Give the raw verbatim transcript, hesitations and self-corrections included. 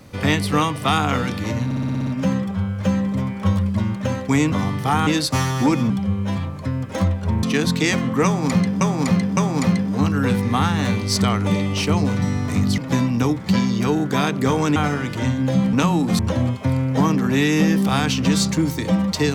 Pants are on fire again. When on fire is wooden, just kept growing, growing, growing. Wonder if mine started showing. Pants Pinocchio got going fire again. Nose. Wonder if I should just truth it, tell